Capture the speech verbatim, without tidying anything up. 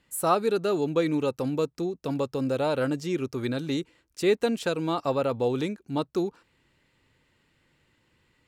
ಸಾವಿರದ ಒಂಬೈನೂರ ತೊಂಬತ್ತು, ತೊಂಬತ್ತೊಂದರ ರಣಜಿ ಋತುವಿನಲ್ಲಿ ಚೇತನ್ ಶರ್ಮಾ ಅವರ ಬೌಲಿಂಗ್ ಮತ್ತು